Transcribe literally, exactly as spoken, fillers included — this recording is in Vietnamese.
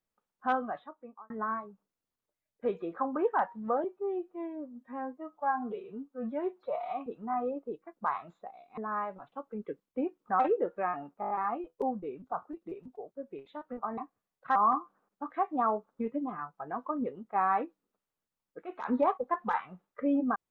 hơn là shopping online. Thì chị không biết là với cái, cái theo cái quan điểm của giới trẻ hiện nay ấy, thì các bạn sẽ online và shopping trực tiếp, nói được rằng cái ưu điểm và khuyết điểm của cái việc shopping online nó nó khác nhau như thế nào, và nó có những cái cái cảm giác của các bạn khi mà